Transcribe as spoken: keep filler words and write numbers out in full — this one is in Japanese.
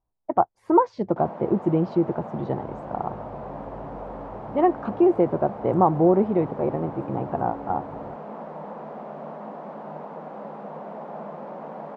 やっぱスマッシュとかって打つ練習とかするじゃないですか。で、なんか下級生とかって、まあ、ボール拾いとかやらないといけないから、